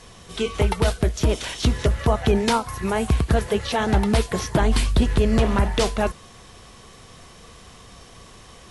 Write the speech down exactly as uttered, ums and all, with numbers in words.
Get they welfare check, shoot the fucking knocks, man, cause they tryna make a stain, kicking in my dope house.